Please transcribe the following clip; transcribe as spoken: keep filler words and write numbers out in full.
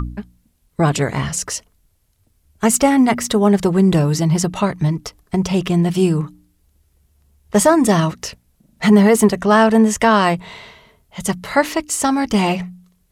Roger asks. I stand next to one of the windows in his apartment and take in the view. The sun's out, and there isn't a cloud in the sky. It's a perfect summer day.